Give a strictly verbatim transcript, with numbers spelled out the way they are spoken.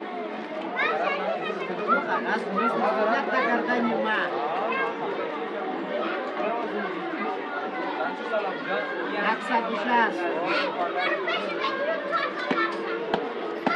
Raksa Bushas.